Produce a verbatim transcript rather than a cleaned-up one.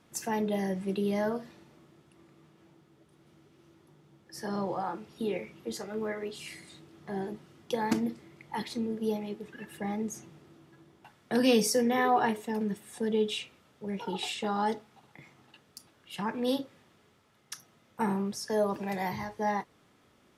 Let's find a video. So um, here, here's something where we a uh, gun action movie I made with my friends. Okay, so now I found the footage where he shot shot me. Um, so I'm gonna have that.